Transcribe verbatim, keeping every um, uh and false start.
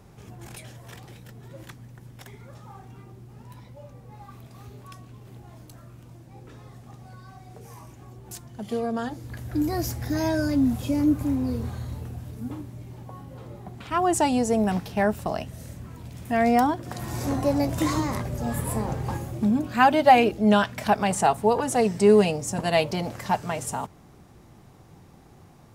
Abdul Rahman? Just kind of like gently. How is I using them carefully? Mariella? I'm gonna cut yourself. Mm-hmm. How did I not cut myself? What was I doing so that I didn't cut myself?